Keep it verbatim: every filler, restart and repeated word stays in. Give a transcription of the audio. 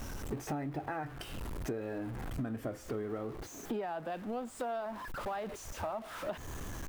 It's Time to Act uh, manifesto you wrote. Yeah, that was uh, quite tough.